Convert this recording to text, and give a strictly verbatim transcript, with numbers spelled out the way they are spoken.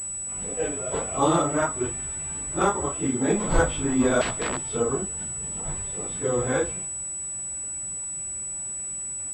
Uh, now that I've got my cube in, let's actually uh, get the server. So let's go ahead.